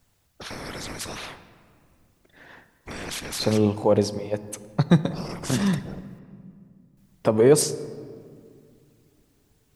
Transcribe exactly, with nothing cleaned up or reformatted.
الخوارزمي صح. ماشي عشان اسأل. الخوارزميات. اه كسبتك. طب ايه يص